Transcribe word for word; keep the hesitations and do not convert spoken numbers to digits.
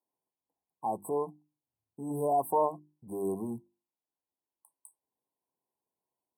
achụ ihe afọ ga-eri.